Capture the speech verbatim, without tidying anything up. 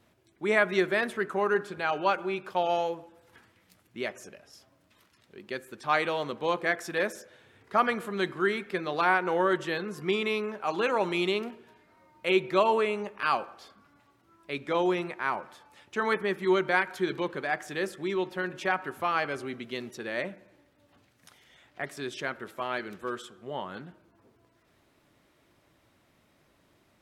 We have the events recorded to now what we call the Exodus. It gets the title in the book, Exodus, coming from the Greek and the Latin origins, meaning, a literal meaning, a going out. A going out. Turn with me, if you would, back to the book of Exodus. We will turn to chapter five as we begin today. Exodus chapter five and verse one.